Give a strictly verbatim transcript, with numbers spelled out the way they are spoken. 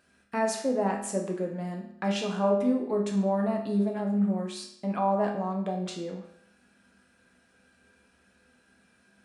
"As for that," said the good man, "I shall help you, or to morn at even of an horse, and all that long done to you."